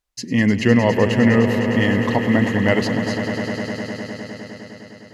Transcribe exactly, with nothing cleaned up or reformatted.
in the Journal of Alternative and Complementary Medicines.